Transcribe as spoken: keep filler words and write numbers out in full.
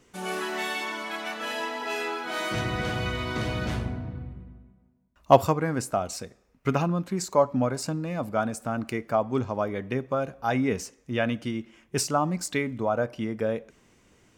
अब खबरें विस्तार से। प्रधानमंत्री स्कॉट मॉरिसन ने अफगानिस्तान के काबुल हवाई अड्डे पर आई एस यानी कि इस्लामिक स्टेट द्वारा किए गए